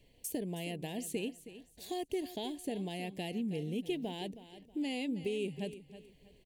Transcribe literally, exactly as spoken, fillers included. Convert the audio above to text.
سرمایہ دار سے خاطر خواہ سرمایہ کاری ملنے کے بعد میں بے حد